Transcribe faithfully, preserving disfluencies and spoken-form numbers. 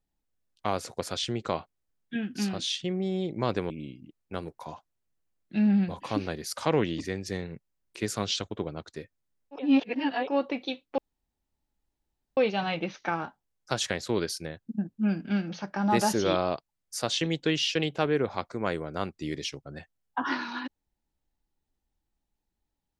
ああ、そっか、刺身か。うんうん。刺身、まあでもいいなのか。うん。わかんないです。カロリー全然計算したことがなくて。健康的っぽいじゃないですか。確かにそうですね。うんうんうん、魚でだし。すが、刺身と一緒に食べる白米は何て言うでしょうかね。あ